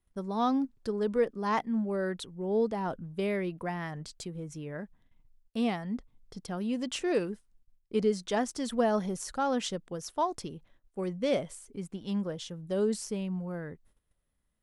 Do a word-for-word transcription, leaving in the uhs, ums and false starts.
The long, deliberate Latin words rolled out very grand to his ear, and, to tell you the truth, it is just as well his scholarship was faulty, for this is the English of those same words.